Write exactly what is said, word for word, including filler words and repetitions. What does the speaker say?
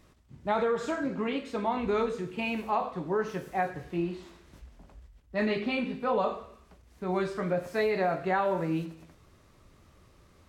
Now there were certain Greeks among those who came up to worship at the feast. Then they came to Philip, who was from Bethsaida of Galilee,